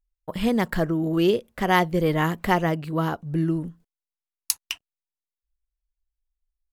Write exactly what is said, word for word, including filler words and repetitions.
hena karũĩ karatherera ka rangi wa blue.